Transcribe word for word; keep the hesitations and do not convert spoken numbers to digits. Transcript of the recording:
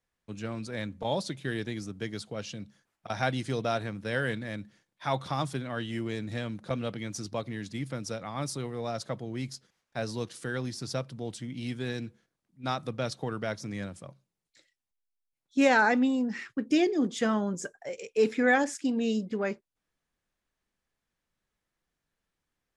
Jones and ball security, I think, is the biggest question. Uh, how do you feel about him there, and and how confident are you in him coming up against this Buccaneers defense that honestly over the last couple of weeks has looked fairly susceptible to even not the best quarterbacks in the N F L? Yeah, I mean, with Daniel Jones, if you're asking me, do I